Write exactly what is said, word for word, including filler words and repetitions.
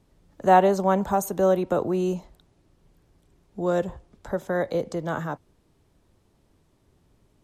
That is one possibility, but we would prefer it did not happen.